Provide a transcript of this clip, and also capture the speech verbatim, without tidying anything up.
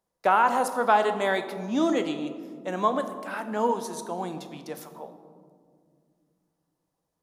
God has provided Mary community in a moment that God knows is going to be difficult.